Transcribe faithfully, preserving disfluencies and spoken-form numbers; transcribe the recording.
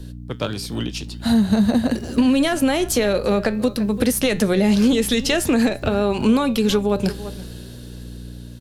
пытались вылечить? Меня, знаете, как будто бы преследовали они, если честно, многих животных.